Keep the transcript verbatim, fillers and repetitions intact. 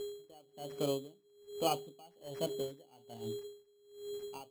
आप सर्च करोगे तो आपके पास ऐसा पेज आता है।